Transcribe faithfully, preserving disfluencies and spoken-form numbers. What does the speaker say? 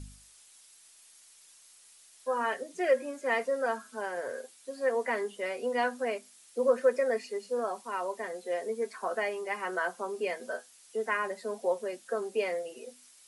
哇，那这个听起来真的很，就是我感觉应该会，如果说真的实施的话，我感觉那些朝代应该还蛮方便的，就是大家的生活会更便利。